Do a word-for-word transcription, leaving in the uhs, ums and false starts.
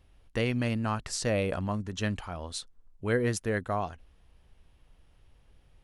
they may not say among the Gentiles, Where is their God?